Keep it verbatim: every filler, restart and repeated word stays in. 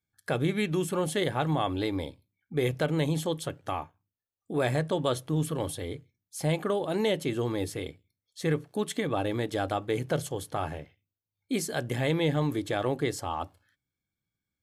کبھی بھی دوسروں سے ہر معاملے میں بہتر نہیں سوچ سکتا۔ وہ تو بس دوسروں سے سینکڑوں انیہ چیزوں میں سے صرف کچھ کے بارے میں زیادہ بہتر سوچتا ہے۔ اس ادھیائے میں ہم وچاروں کے ساتھ